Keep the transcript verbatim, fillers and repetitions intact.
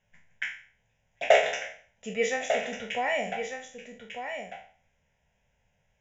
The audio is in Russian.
Тебе жаль, что ты тупая? Тебе жаль, что ты тупая?